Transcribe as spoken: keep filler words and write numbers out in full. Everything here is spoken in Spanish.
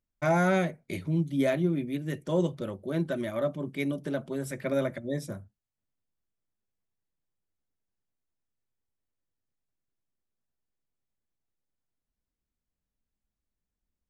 Ah, es un diario vivir de todos, pero cuéntame, ahora por qué no te la puedes sacar de la cabeza.